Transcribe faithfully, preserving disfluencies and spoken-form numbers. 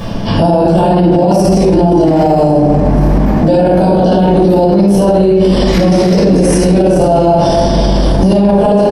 krajnjem pozitivno, da verujem kako da ne budu odmicali, da se igra za demokrate